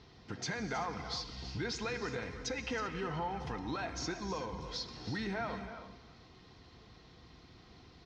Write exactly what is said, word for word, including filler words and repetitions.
For ten dollars. This Labor Day, take care of your home for less at Lowe's. We help.